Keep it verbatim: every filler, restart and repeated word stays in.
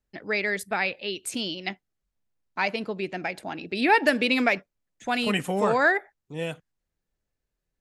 Raiders by eighteen. I think we'll beat them by twenty. But you had them beating them by twenty-four. twenty-four. Yeah.